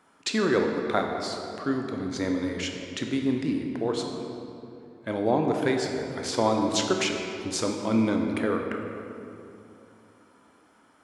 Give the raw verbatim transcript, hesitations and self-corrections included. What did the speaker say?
Material of the palace proved on examination to be indeed porcelain, and along the face of it I saw an inscription in some unknown character.